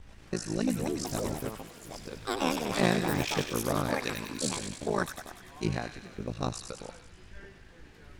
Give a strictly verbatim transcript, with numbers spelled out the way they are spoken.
His legions, however, consisted. And when the ship arrived at an eastern port, he had to go to the hospital.